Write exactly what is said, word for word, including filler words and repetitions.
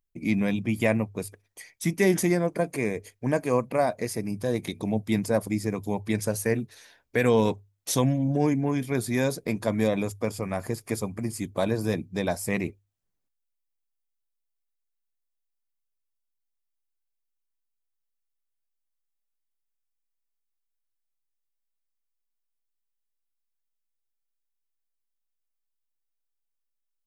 y no el villano, pues sí te enseñan otra que, una que otra escenita de que cómo piensa Freezer o cómo piensa Cell, pero son muy, muy reducidas en cambio a los personajes que son principales de, de la serie.